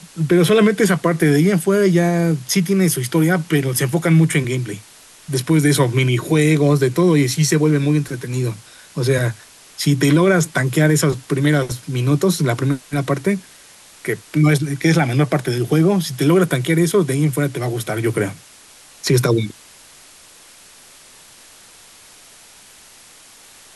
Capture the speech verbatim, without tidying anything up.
Pero solamente esa parte, de ahí en fuera ya sí tiene su historia, pero se enfocan mucho en gameplay. Después de eso, minijuegos, de todo, y sí se vuelve muy entretenido. O sea, si te logras tanquear esos primeros minutos, la primera parte, que no es, que es la menor parte del juego, si te logras tanquear eso, de ahí en fuera te va a gustar, yo creo. Sí está bueno.